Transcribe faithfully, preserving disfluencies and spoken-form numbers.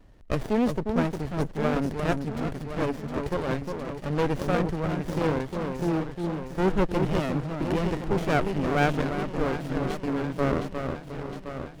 As soon as the plank was moved around, the captain took the place of the tiller and made a sign to one of the sailors, who, boat hook in hand, began to push out from the labyrinth of ports in which they were involved.